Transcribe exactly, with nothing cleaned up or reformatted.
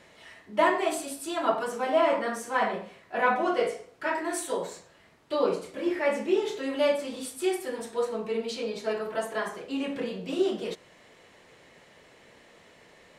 Данная система позволяет нам с вами работать как насос. То есть при ходьбе, что является естественным способом перемещения человека в пространстве, или при беге,